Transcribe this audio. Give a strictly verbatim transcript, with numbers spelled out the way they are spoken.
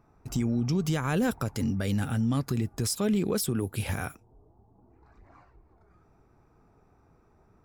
وجود علاقة بين أنماط الاتصال وسلوكها.